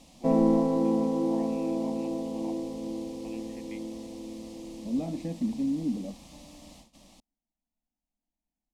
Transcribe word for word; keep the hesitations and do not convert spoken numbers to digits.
والله انا شايف ان في ميول بالاكتر.